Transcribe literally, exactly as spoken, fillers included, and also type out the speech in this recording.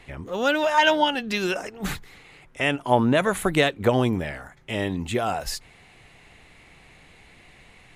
him. I don't want to do that. And I'll never forget going there and just